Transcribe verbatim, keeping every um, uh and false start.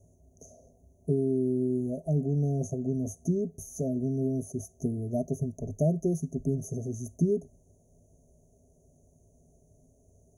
eh, algunos, algunos tips, algunos este, datos importantes si tú piensas asistir.